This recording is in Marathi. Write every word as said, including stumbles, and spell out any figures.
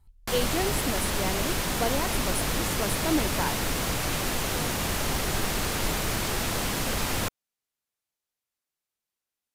एजंट्स नसल्याने बऱ्याच वस्तू स्वस्त मिळतात.